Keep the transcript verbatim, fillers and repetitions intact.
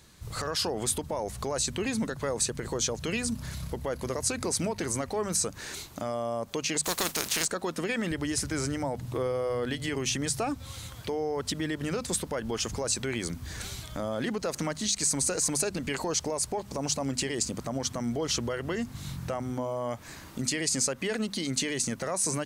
хорошо выступал в классе туризма, как правило, все приходят сейчас в туризм, покупают квадроцикл, смотрят, знакомятся, то через какое-то, через какое-то время, либо если ты занимал э, лидирующие места, то тебе либо не дают выступать больше в классе туризм, э, либо ты автоматически самостоятельно переходишь в класс спорт, потому что там интереснее, потому что там больше борьбы, там э, интереснее соперники, интереснее трасса.